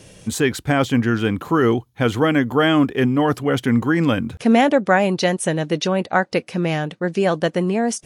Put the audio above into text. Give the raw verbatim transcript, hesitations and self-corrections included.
six passengers and crew, has run aground in northwestern Greenland. Commander Brian Jensen of the Joint Arctic Command revealed that the nearest